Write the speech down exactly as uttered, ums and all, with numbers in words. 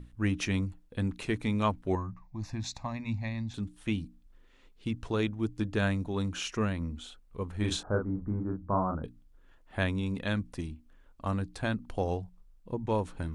Reaching and kicking upward with his tiny hands and feet, he played with the dangling strings of his heavy beaded bonnet, hanging empty on a tent pole above him.